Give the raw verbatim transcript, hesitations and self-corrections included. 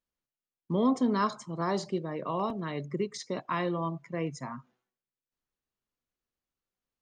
Moarntenacht reizgje wy ôf nei it Gryskse eilân Kreta.